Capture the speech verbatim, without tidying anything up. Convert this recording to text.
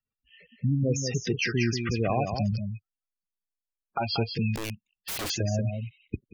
You must hit the trees pretty often. I shall think so sad.